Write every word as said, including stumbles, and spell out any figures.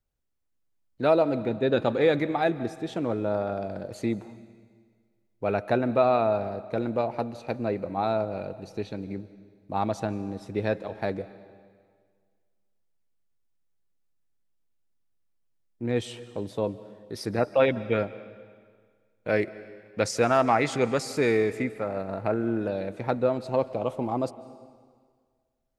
لا لا، متجدده. طب ايه، اجيب معايا البلاي ستيشن ولا اسيبه؟ ولا اتكلم بقى اتكلم بقى حد صاحبنا يبقى معاه بلاي ستيشن يجيبه، معاه مثلا سيديهات او حاجه. ماشي خلصان. السيديهات طيب. اي. بس انا معيش غير بس فيفا. هل في حد بقى من صحابك تعرفه معاه مثلا؟